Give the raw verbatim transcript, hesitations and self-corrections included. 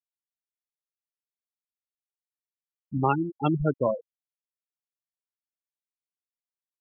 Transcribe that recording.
Mae'n anhygoel.